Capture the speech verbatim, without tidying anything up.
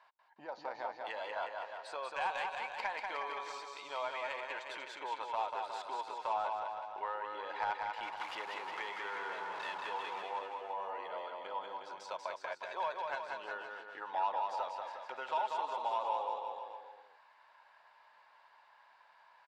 Yes, I have. Yeah, yeah, yeah. So, so that, I think, kind of goes, you know, I mean, I think there's two schools of thought. There's the schools of thought where you have to keep getting bigger and, and building more and more, you know, and millions and stuff like that. Oh, it depends on your, your model and stuff. But there's also the model